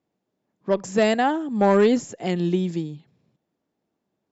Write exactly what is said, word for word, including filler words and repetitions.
Roxana Morris and Levie